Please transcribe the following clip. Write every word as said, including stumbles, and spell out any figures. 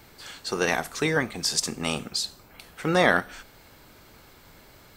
so they have clear and consistent names. From there,